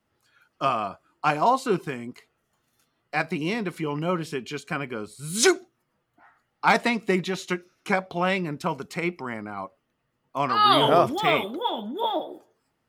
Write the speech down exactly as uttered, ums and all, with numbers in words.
Uh, I also think at the end, if you'll notice, it just kind of goes zoop. I think they just kept playing until the tape ran out on a oh, reel of whoa, tape. Whoa, whoa, whoa.